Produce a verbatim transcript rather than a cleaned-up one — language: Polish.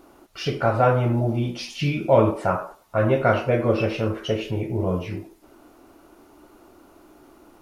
Przykazanie mówi: czcij ojca, a nie każdego, że się wcześniej urodził.